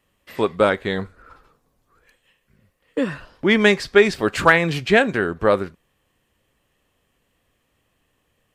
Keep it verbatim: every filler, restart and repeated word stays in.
flip back here. We make space for transgender, brother.